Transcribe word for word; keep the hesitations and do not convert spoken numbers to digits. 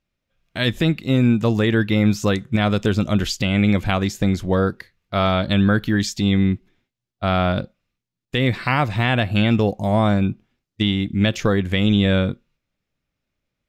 I think in the later games, like now that there's an understanding of how these things work, uh, and Mercury Steam, uh, they have had a handle on the Metroidvania